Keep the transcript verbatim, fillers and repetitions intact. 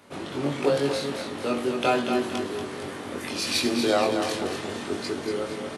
Tú no puedes dar detalles, adquisición de armas, etcétera.